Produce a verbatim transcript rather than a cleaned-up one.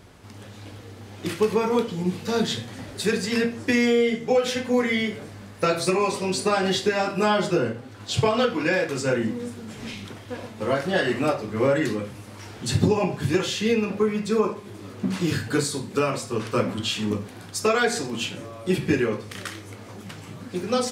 И в подворотне им также твердили: пей, больше кури, так взрослым станешь ты однажды, шпаной гуляя до зари. Родня Игнату говорила: диплом к вершинам поведет, их государство так учило. Старайся лучше и вперед. Игнат